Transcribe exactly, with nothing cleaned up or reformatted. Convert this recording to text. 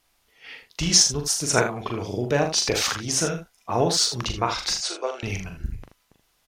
Dies nutzte sein Onkel Robert der Friese aus, um die Macht zu übernehmen.